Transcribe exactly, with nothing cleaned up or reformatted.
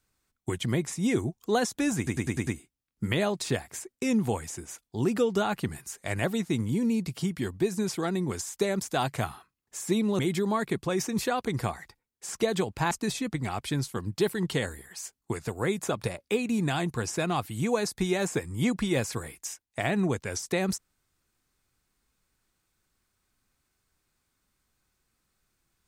which makes you less busy. Mail checks, invoices, legal documents, and everything you need to keep your business running with Stamps dot com. Seamless major marketplace and shopping cart. Schedule fastest shipping options from different carriers with rates up to eighty-nine percent off U S P S and U P S rates. And with the Stamps...